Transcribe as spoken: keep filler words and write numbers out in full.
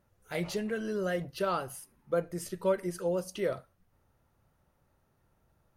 I generally like jazz, but this record is austere.